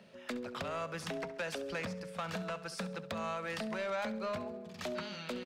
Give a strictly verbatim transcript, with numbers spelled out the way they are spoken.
The club isn't the best place to find the lovers, so the bar is where I go. Mm-hmm.